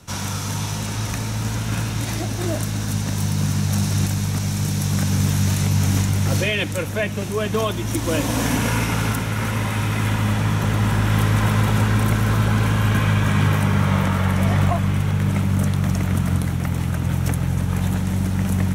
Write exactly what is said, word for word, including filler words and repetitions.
Va bene, perfetto, due dodici questo.